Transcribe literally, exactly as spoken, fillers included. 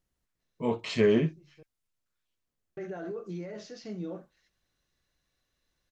Ok. Hidalgo, y ese señor